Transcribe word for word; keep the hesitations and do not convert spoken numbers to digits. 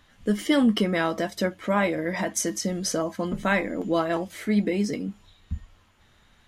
The film came out after Pryor had set himself on fire while freebasing.